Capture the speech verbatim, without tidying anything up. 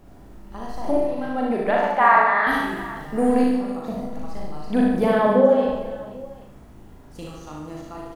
พรุ่งนี้มันวันหยุดราชการนะดูดิหยุดยาวด้วย